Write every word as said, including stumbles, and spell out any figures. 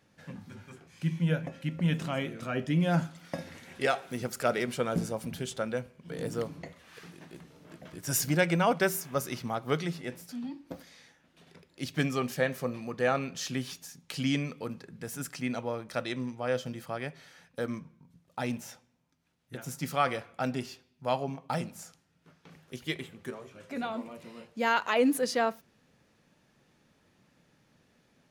Gib mir, gib mir drei, drei Dinge. Ja, ich habe es gerade eben schon, als es auf dem Tisch stand. Also, das ist wieder genau das, was ich mag. Wirklich jetzt. Mhm. Ich bin so ein Fan von modern, schlicht, clean. Und das ist clean, aber gerade eben war ja schon die Frage. Ähm, eins. Jetzt ja. ist die Frage an dich. Warum eins? Ich gehe, ich, genau, ich reiche genau. Ja, eins ist ja